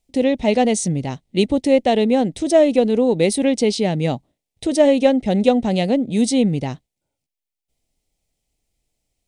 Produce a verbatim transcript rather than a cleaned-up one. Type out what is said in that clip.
리포트를 발간했습니다. 리포트에 따르면 투자 의견으로 매수를 제시하며 투자 의견 변경 방향은 유지입니다.